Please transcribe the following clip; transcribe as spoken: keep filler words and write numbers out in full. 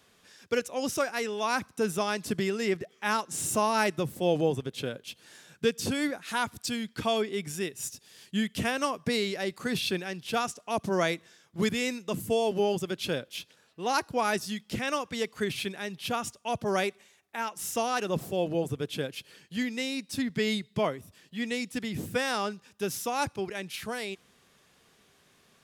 But it's also a life designed to be lived outside the four walls of a church. The two have to coexist. You cannot be a Christian and just operate within the four walls of a church. Likewise, you cannot be a Christian and just operate outside of the four walls of a church. You need to be both. You need to be found, discipled, and trained